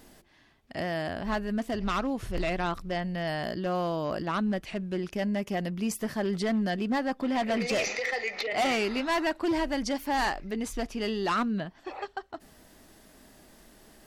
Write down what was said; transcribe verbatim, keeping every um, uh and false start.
آه هذا مثل معروف في العراق بأن لو العمة تحب الكنة كان إبليس دخل الجنة. لماذا كل هذا الج... أي لماذا كل هذا الجفاء بالنسبة للعمة؟